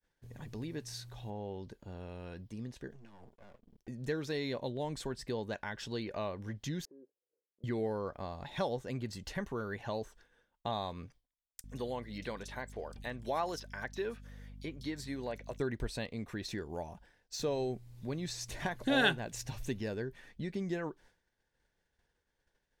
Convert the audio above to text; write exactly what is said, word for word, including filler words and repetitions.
I believe it's called uh, Demon Spirit. No, uh, there's a, a longsword skill that actually uh, reduces your uh, health and gives you temporary health um, the longer you don't attack for. And while it's active, it gives you like a thirty percent increase to your raw. So when you stack all of that stuff together, you can get a...